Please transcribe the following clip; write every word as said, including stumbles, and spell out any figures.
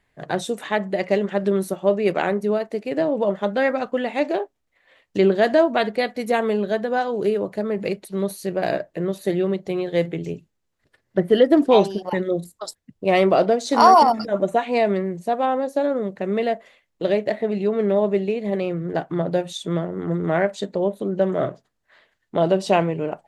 اشوف حد، اكلم حد من صحابي يبقى عندي وقت كده، وابقى محضره بقى كل حاجه للغدا، وبعد كده ابتدي اعمل الغدا بقى وايه، واكمل بقيه النص بقى، النص اليوم التاني لغايه بالليل. بس لازم فاصل ايوه. في النص، يعني ما بقدرش ان انا اه. مثلا ابقى صاحيه من سبعة مثلا ومكمله لغايه اخر اليوم ان هو بالليل هنام، لا ما اقدرش، ما ما ما اعرفش التواصل ده، ما ما اقدرش اعمله، لا.